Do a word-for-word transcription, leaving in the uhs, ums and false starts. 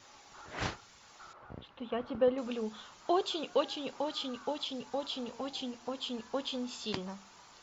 что я тебя люблю очень очень очень очень очень очень очень очень сильно